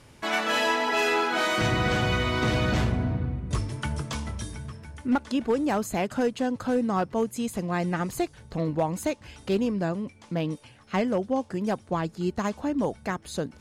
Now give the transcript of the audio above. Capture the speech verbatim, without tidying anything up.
墨爾本有社區將區內佈置成為藍色同黃色，紀念兩名喺老撾捲入懷疑大規模甲醇